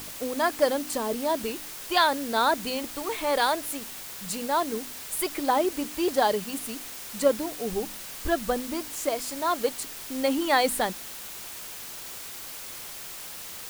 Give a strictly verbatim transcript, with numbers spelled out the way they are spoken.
ਉਹਨਾਂ ਕਰਮਚਾਰੀਆਂ ਦੇ ਧਿਆਨ ਨਾ ਦੇਣ ਤੋਂ ਹੈਰਾਨ ਸੀ ਜਿਨ੍ਹਾਂ ਨੂੰ ਸਿਖਲਾਈ ਦਿੱਤੀ ਜਾ ਰਹੀ ਸੀ ਜਦੋਂ ਉਹ ਪ੍ਰਬੰਧਿਤ ਸੈਸ਼ਨਾਂ ਵਿੱਚ ਨਹੀਂ ਆਏ ਸਨ।